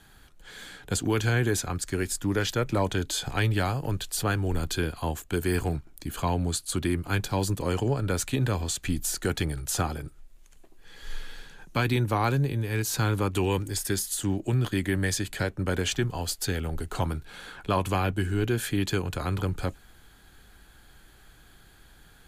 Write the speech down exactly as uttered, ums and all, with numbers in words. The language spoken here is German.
Das Urteil des Amtsgerichts Duderstadt lautet ein Jahr und zwei Monate auf Bewährung. Die Frau muss zudem tausend Euro an das Kinderhospiz Göttingen zahlen. Bei den Wahlen in El Salvador ist es zu Unregelmäßigkeiten bei der Stimmauszählung gekommen. Laut Wahlbehörde fehlte unter anderem Papier